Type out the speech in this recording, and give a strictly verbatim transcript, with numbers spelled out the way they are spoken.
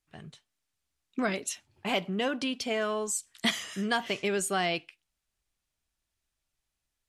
happened. Right. I had no details, nothing. It was like,